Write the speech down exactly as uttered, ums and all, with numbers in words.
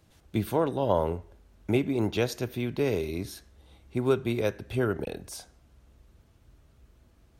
Before long, maybe in just a few days, he would be at the pyramids.